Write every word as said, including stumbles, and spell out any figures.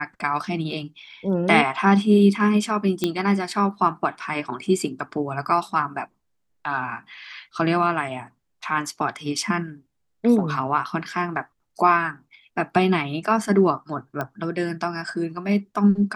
มาเก๊าแค่นี้เอง อืแต่มถ้าที่ถ้าให้ชอบจริงๆก็น่าจะชอบความปลอดภัยของที่สิงคโปร์แล้วก็ความแบบอ่าเขาเรียกว่าอะไรอะ transportation อืมของเขาอะค่อนข้างแบบกว้างแบบไปไหนก็สะดวกหมดแบบเราเดินตอนกลางคืนก็ไม่ต้อง